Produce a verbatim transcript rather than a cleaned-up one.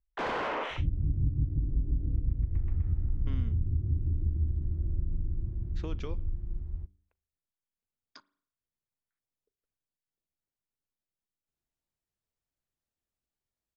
हम्म। सोचो।